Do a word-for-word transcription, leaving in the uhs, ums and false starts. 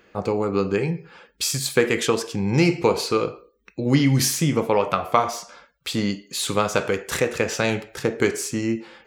dans ton web building. Puis si tu fais quelque chose qui n'est pas ça, oui aussi, il va falloir que t'en fasses. Puis souvent, ça peut être très, très simple, très petit.